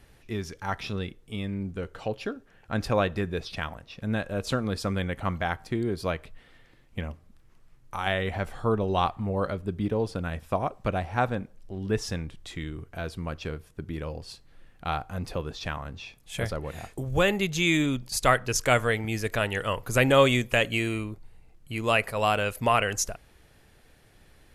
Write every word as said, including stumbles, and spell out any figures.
is actually in the culture until I did this challenge. And that, that's certainly something to come back to is like, you know, I have heard a lot more of the Beatles than I thought, but I haven't listened to as much of the Beatles uh, until this challenge sure. as I would have. When did you start discovering music on your own? Because I know you that you you like a lot of modern stuff.